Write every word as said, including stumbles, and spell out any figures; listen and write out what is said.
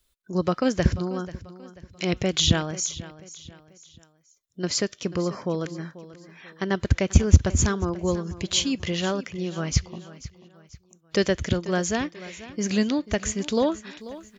Глубоко вздохнула и опять сжалась. Но все-таки было холодно. Она подкатилась под самую голову печи и прижала к ней Ваську. Тот открыл глаза и взглянул так светло,